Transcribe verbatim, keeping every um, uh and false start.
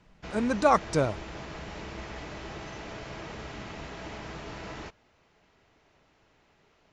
And the doctor.